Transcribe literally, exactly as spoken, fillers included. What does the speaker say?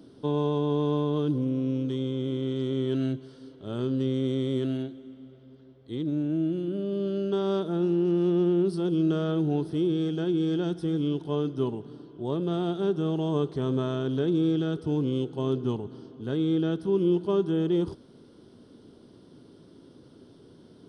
آمين. إنا أنزلناه في ليلة القدر وما أدراك ما ليلة القدر ليلة القدر